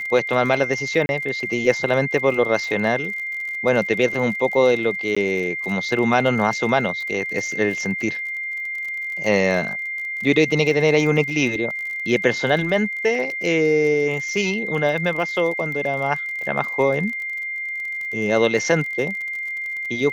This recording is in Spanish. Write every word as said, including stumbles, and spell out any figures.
puedes tomar malas decisiones, pero si te guías solamente por lo racional, bueno, te pierdes un poco de lo que como ser humano nos hace humanos, que es el sentir. Eh, yo creo que tiene que tener ahí un equilibrio. Y eh, personalmente, eh, sí, una vez me pasó cuando era más, era más joven, eh, adolescente, y yo